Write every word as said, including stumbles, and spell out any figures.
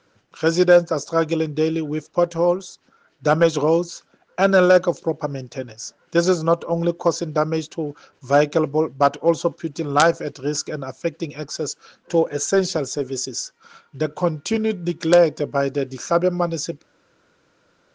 Residents are struggling daily with potholes, damaged roads, and a lack of proper maintenance. This is not only causing damage to vehicles, but also putting life at risk and affecting access to essential services. The continued neglect by the Dikgabe municipality